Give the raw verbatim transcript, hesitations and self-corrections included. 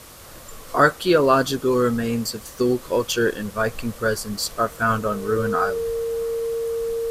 Archaeological remains of Thule culture and Viking presence are found on Ruin Island.